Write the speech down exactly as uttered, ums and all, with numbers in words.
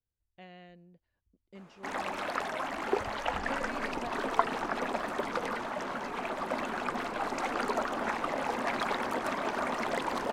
and enjoy.